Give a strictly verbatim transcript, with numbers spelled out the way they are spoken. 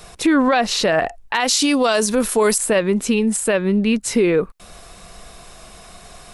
to Russia as she was before seventeen seventy-two.